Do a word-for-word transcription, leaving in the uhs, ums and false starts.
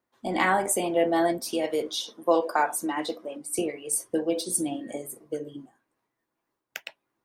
In Alexander Melentievich Volkov's Magic Lamp series, the witch's name is Velina.